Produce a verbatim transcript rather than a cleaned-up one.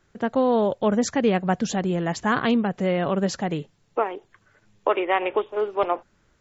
Etako ordezkariak batu zariela, ezta? Hainbat ordezkari. Bai, hori da, nik uste dut, bueno,